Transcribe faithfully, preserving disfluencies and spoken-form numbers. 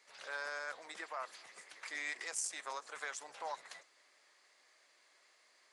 uh, um media bar, que é acessível através de um toque